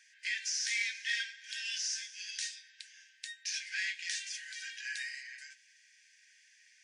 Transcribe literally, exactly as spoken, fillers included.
It seemed impossible to make it through the day.